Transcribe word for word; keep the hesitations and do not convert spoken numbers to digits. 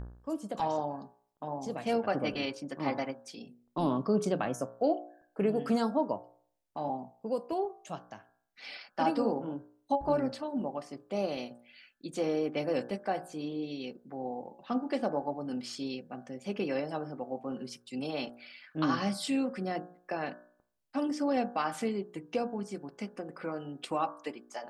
그건 진짜 맛있어. 어, 어, 진짜 새우가 그거는. 되게 진짜 달달했지. 어, 어 그건 진짜 맛있었고, 그리고 음. 그냥 허거. 어, 그것도 좋았다. 나도 그리고, 허거를 음. 처음 먹었을 때, 이제 내가 여태까지 뭐 한국에서 먹어본 음식, 아무튼 세계 여행하면서 먹어본 음식 중에 음. 아주 그냥, 그러니까 평소에 맛을 느껴보지 못했던 그런 조합들 있잖아.